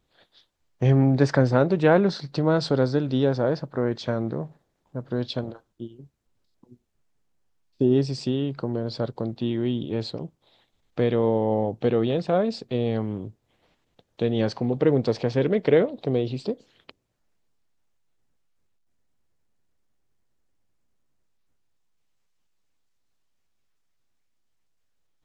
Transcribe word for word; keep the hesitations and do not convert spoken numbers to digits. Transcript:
Em, descansando ya en las últimas horas del día, ¿sabes? Aprovechando, aprovechando. Y sí, sí, sí, conversar contigo y eso. Pero, pero bien, ¿sabes? Em, tenías como preguntas que hacerme, creo, que me dijiste.